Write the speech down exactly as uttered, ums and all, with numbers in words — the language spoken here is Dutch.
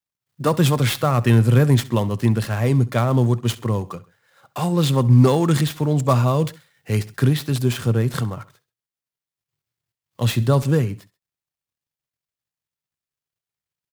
Dat is wat er staat in het reddingsplan dat in de geheime kamer wordt besproken. Alles wat nodig is voor ons behoud, heeft Christus dus gereed gemaakt. Als je dat weet,